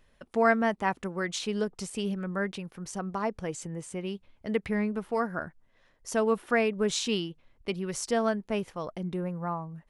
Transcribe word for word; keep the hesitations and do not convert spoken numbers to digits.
For a month afterwards, she looked to see him emerging from some by-place in the city and appearing before her. So afraid was she that he was still unfaithful and doing wrong.